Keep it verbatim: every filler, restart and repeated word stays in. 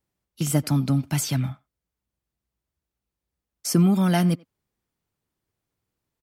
Ils attendent donc patiemment. Ce mourant-là n'est